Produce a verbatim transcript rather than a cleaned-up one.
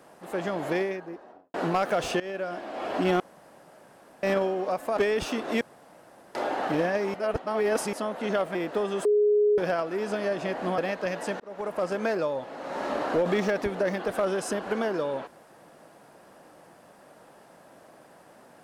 do feijão verde, macaxeira, inhame, tem o a peixe e e aí e assim são que já vem todos os realizam e a gente não orienta, a gente sempre procura fazer melhor. O objetivo da gente é fazer sempre melhor.